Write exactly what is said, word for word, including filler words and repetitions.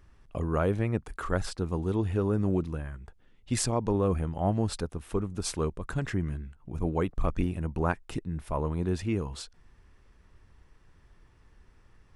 Arriving at the crest of a little hill in the woodland, he saw below him, almost at the foot of the slope, a countryman with a white puppy and a black kitten following at his heels.